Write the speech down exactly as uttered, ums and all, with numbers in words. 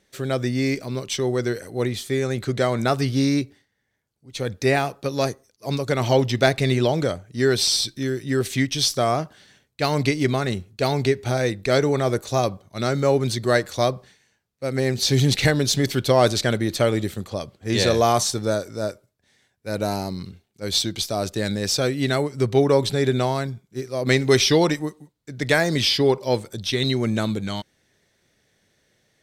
for another year. I'm not sure whether what he's feeling. He could go another year, which I doubt. But like, I'm not going to hold you back any longer. You're a you're you're a future star. Go and get your money. Go and get paid. Go to another club. I know Melbourne's a great club, but man, as soon as Cameron Smith retires, it's going to be a totally different club. He's yeah. the last of that that that um those superstars down there. So you know the Bulldogs need a nine. It, I mean, we're short. It, the game is short of a genuine number nine.